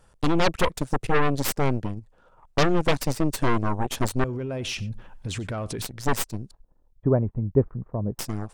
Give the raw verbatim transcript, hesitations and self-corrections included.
In an object of the pure understanding, only that is internal which has no relation, as regards its existence, to anything different from itself.